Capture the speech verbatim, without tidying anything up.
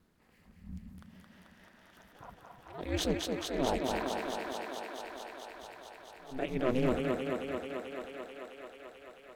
Usually, usually, usually, like, like, like, you don't hear,